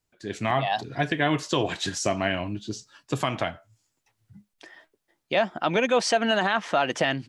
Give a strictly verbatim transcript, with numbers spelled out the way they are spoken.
if not, yeah. I think I would still watch this on my own. It's just, it's a fun time. Yeah, I'm going to go seven and a half out of ten.